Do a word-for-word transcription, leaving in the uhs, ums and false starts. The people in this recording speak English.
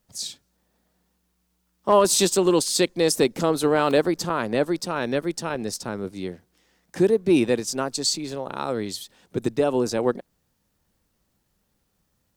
It's, oh, it's just a little sickness that comes around every time, every time, every time this time of year. Could it be that it's not just seasonal allergies, but the devil is at work?